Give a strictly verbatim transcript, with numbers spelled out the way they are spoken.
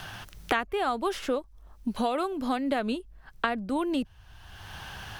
তাতে অবশ্য ভড়ং ভণ্ডামি আর দুর্নীতি